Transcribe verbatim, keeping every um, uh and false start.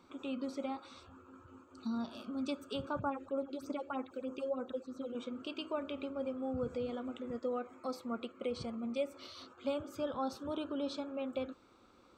की दुसऱ्या म्हणजेच एका पार्टकडून दुसऱ्या पार्टकडे ते वॉटरचं सोल्युशन किती क्वांटिटीमध्ये मूव्ह होतं याला म्हटलं जातं वॉट ऑस्मॉटिक प्रेशर. म्हणजेच flame cell osmo regulation maintain